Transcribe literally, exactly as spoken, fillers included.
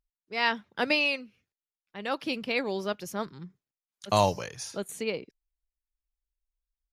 Yeah, I mean, I know King K. Rool's up to something. Let's, Always. Let's see it.